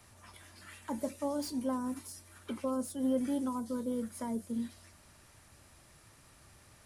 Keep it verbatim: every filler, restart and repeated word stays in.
At the first glance, it was really not very exciting.